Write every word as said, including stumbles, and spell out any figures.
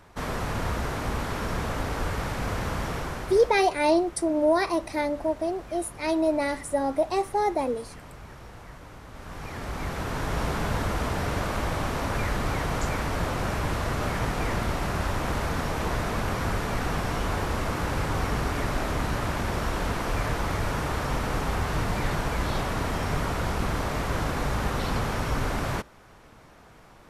Wie bei allen Tumorerkrankungen ist eine Nachsorge erforderlich.